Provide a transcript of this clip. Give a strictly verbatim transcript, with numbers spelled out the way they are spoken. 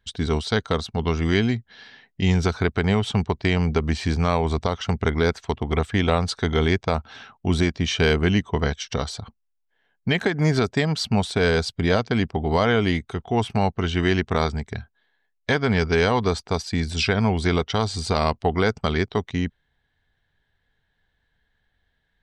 za vse, kar smo doživeli, in zahrepenel sem potem, da bi si znal za takšen pregled fotografij lanskega leta vzeti še veliko več časa. Nekaj dni zatem smo se s prijatelji pogovarjali, kako smo preživeli praznike. Eden je dejal, da sta si z ženo vzela čas za pogled na leto, ki